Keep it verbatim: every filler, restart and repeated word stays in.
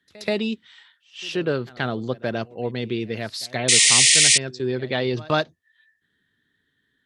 Teddy should have kind of looked that up, or maybe they have Skylar Thompson. I think that's who the other guy is, but